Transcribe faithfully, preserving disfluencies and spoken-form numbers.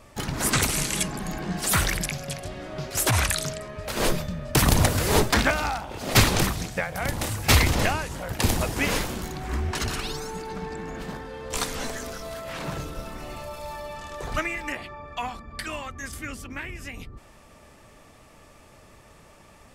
Think that hurts? It does hurt a bit. Let me in there. Oh God, this feels amazing.